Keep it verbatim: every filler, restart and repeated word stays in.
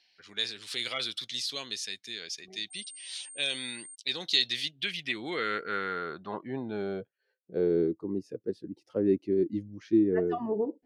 Je vous laisse, je vous fais grâce de toute l'histoire, mais ça a été, ça a été épique. Euh, et donc il y a des vid- deux vidéos, euh, euh, dont une, euh, euh, comment il s'appelle, celui qui travaille avec euh, Yves Boucher. Euh, Nathan Moreau.